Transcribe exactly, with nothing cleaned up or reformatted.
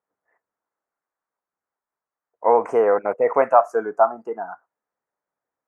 Ok, o no te cuento absolutamente nada.